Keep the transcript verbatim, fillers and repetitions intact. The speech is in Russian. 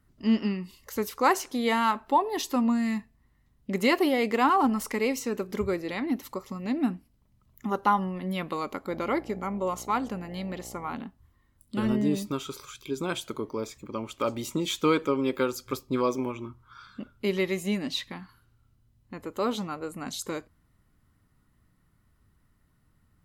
Mm-mm. Кстати, в классике я помню, что мы... Где-то я играла, но, скорее всего, это в другой деревне, это в Кохланыме. Вот там не было такой дороги, там был асфальт, и на ней мы рисовали. Я но... надеюсь, наши слушатели знают, что такое классика, потому что объяснить, что это, мне кажется, просто невозможно. Или резиночка. Это тоже надо знать, что это.